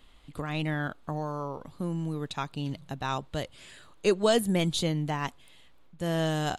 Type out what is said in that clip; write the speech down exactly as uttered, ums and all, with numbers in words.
Greiner or whom we were talking about, but it was mentioned that the